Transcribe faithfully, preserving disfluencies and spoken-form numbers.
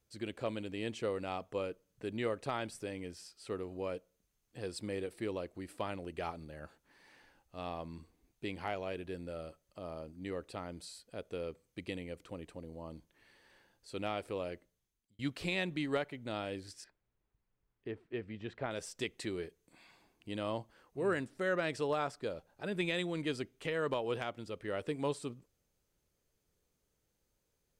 is going to come into the intro or not, but the New York Times thing is sort of what has made it feel like we've finally gotten there. Um, being highlighted in the uh, New York Times at the beginning of twenty twenty-one. So now I feel like you can be recognized if if you just kind of stick to it. You know, we're in Fairbanks, Alaska. I don't think anyone gives a care about what happens up here. I think most of